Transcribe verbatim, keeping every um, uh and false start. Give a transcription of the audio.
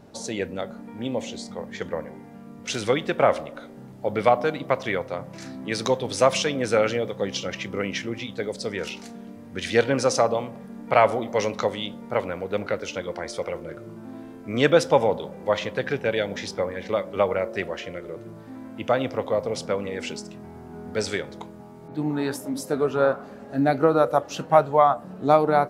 Wszyscy jednak mimo wszystko się bronią. Przyzwoity prawnik, obywatel i patriota jest gotów zawsze i niezależnie od okoliczności bronić ludzi i tego, w co wierzy. Być wiernym zasadom, prawu i porządkowi prawnemu demokratycznego państwa prawnego. Nie bez powodu właśnie te kryteria musi spełniać laureat tej właśnie nagrody. I pani prokurator spełnia je wszystkie, bez wyjątku. Dumny jestem z tego, że nagroda ta przypadła laureat